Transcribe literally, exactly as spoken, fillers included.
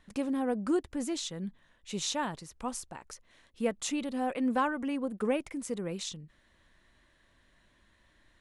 given her a good position, she shared his prospects. He had treated her invariably with great consideration.